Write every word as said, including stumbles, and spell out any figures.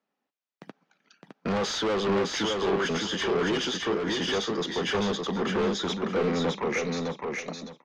Нас связывает чувство общности человечества, и сейчас это сплоченность субординации с преданной на прочность.